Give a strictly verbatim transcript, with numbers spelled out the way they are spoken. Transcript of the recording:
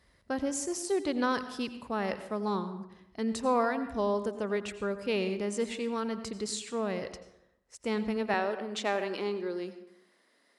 But his sister did not keep quiet for long, and tore and pulled at the rich brocade as if she wanted to destroy it, stamping about and shouting angrily.